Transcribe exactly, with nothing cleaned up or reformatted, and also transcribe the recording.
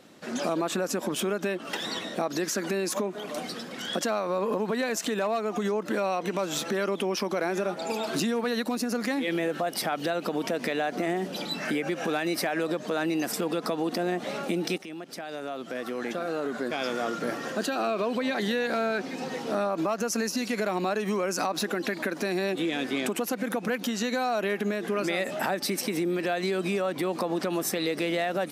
माशाल्लाह से खूबसूरत है, आप देख सकते हैं इसको। अच्छा वो भैया, इसके अलावा अगर कोई और आपके पास पेयर हो तो वो शो कराएं ज़रा। जी वो भैया, ये कौन सी नस्ल के हैं? ये मेरे पास छापदार कबूतर कहलाते हैं। ये भी पुरानी चालों के पुरानी नस्लों के कबूतर हैं। इनकी कीमत चार हज़ार रुपये जोड़ी। चार हज़ार रुपये चार हज़ार रुपये अच्छा बाबू भैया, ये बात असल ऐसी है कि अगर हमारे व्यूअर्स आपसे कॉन्टेक्ट करते हैं जी हाँ जी तो थोड़ा सा फिर कॉपरेट कीजिएगा रेट में, थोड़ा सा हर चीज़ की जिम्मेदारी होगी। और जो कबूतर मुझसे लेके जाएगा